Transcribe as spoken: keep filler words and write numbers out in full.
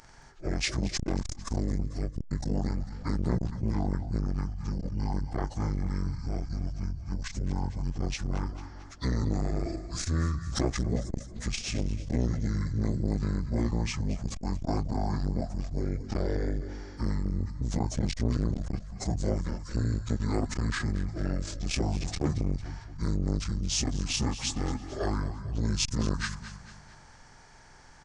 Oswald's wife, Carolyn Gordon, and they were married, you know, they, they were married back then, and they, uh, you know, they, they were still married when he passed away. And uh, he got to work with just some really noteworthy writers. He worked with Ray Bradbury, he worked with Roald Dahl, and very close to him with Kurt Vonnegut. He did the adaptation of The Song of the Titan in nineteen seventy-six that I really finished.